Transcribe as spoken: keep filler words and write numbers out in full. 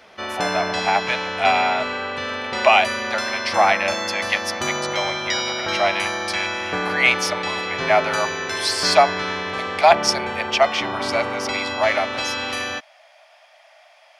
that will happen, um, but they're going to try to, to get some things going here. They're going to try to, to create some movement. Now, there are some guts, and, and Chuck Schumer says this, and he's right on this.